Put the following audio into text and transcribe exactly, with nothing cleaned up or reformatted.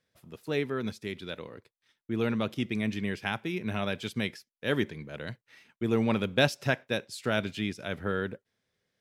the flavor and the stage of that org. We learn about keeping engineers happy and how that just makes everything better. We learn one of the best tech debt strategies I've heard.